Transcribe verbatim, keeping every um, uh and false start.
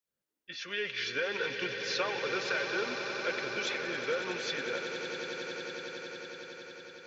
Iswi-yak jdan n tuddsa d aseɛlem akked d useḥbiban umsidan.